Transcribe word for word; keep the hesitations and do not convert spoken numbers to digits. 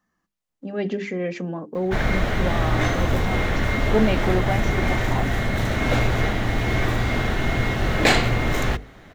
因为就是什么俄乌冲突啊，然后加上和美国的关系不好。